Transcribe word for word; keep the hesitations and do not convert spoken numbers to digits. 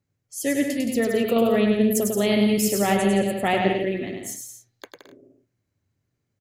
Servitudes are legal arrangements of land use arising out of private agreements.